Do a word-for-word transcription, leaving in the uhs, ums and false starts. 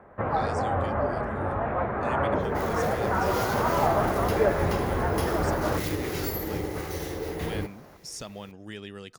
as you get older, and I mean, hopefully like when someone really, really